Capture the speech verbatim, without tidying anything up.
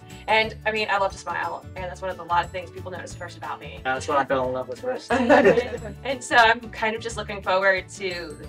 And I mean, I love to smile, and that's one of the lot of things people notice first about me. That's what I fell in love with first. And so I'm kind of just looking forward to